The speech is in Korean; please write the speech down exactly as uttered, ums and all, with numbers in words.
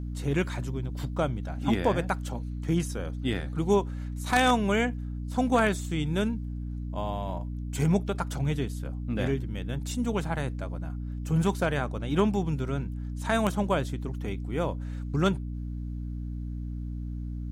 죄를 가지고 있는 국가입니다. 형법에 예. 딱 돼 있어요. 예. 그리고 사형을 선고할 수 있는 어, 죄목도 딱 정해져 있어요. 네. 예를 들면은 친족을 살해했다거나 존속 살해하거나 이런 부분들은 사형을 선고할 수 있도록 돼 있고요. 물론